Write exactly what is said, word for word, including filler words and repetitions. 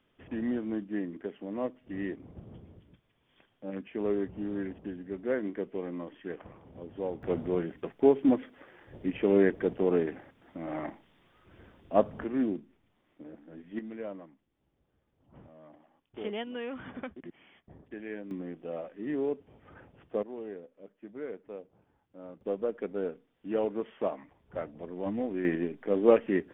Всемирный день космонавтики и человек Юрий Алексеевич Гагарин, который нас всех отзвал, как говорится, в космос, и человек, который э, открыл э, землянам э, Вселенную. Вселенную, да. И вот второе октября, это э, тогда, когда я уже сам как бы рванул, и казахи